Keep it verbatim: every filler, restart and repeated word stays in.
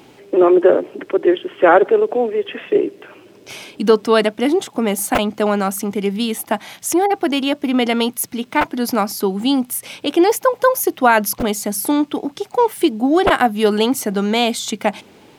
em nome da, do Poder Judiciário, pelo convite feito. E, doutora, para a gente começar, então, a nossa entrevista, a senhora poderia primeiramente explicar para os nossos ouvintes, e que não estão tão situados com esse assunto, o que configura a violência doméstica?